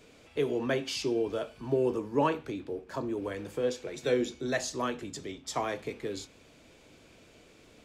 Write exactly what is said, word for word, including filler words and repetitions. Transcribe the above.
it will make sure that more of the right people come your way in the first place, those less likely to be tyre kickers,